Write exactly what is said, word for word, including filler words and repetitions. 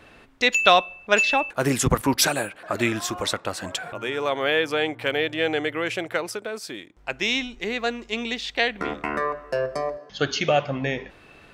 Tip Top Workshop, Adil Super Fruit Seller, Adil Super Satta Center, Adil Amazing Canadian Immigration Consultancy, Adil A one English Academy. So अच्छी बात हमने